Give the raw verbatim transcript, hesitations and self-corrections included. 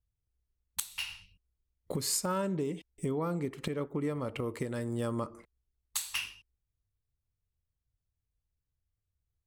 Ku Sande ewange tutera kulya matooke na nnyama.